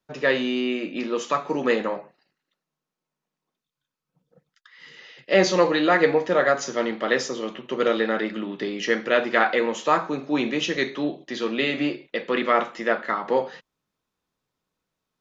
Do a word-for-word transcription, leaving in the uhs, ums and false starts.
pratica i- i- lo stacco rumeno. E sono quelli là che molte ragazze fanno in palestra soprattutto per allenare i glutei, cioè in pratica è uno stacco in cui invece che tu ti sollevi e poi riparti da capo,